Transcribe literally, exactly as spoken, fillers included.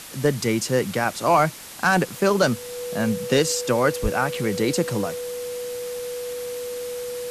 the data gaps are and fill them. And this starts with accurate data collection.